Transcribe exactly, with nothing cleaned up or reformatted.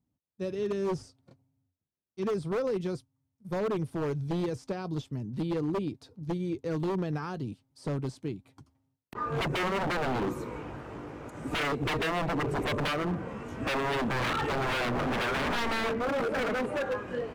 that it is it is really just voting for the establishment, the elite, the Illuminati, so to speak.